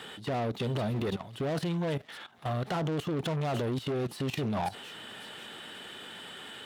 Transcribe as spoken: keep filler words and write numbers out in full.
比较简短一点哦，主要是因为呃大多数重要的一些资讯哦。